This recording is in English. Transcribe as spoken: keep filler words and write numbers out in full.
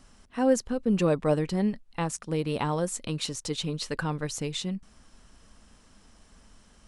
"How is Popenjoy, Brotherton?" asked Lady Alice, anxious to change the conversation.